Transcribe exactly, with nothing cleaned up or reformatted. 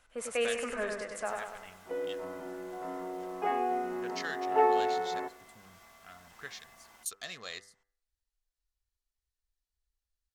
His face composed itself. In the church and the relationships between um, Christians. So anyways,